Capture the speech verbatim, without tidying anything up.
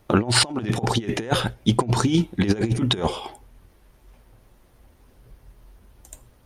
l'ensemble des propriétaires, y compris les agriculteurs.